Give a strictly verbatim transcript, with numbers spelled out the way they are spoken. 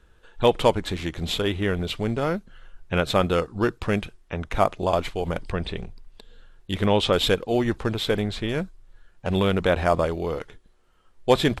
Help topics, as you can see here in this window, and it's under Rip Print and Cut Large Format Printing. You can also set all your printer settings here and learn about how they work. What's important